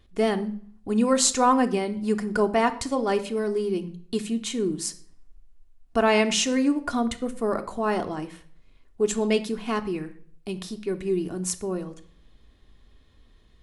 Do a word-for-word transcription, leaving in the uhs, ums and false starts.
Then, when you are strong again, you can go back to the life you are leading, if you choose. But I am sure you will come to prefer a quiet life, which will make you happier and keep your beauty unspoiled.